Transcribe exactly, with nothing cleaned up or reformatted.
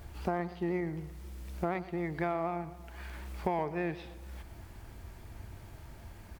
Thank you, thank you, God, for this